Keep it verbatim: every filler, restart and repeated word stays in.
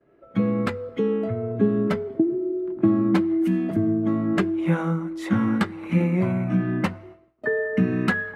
여전히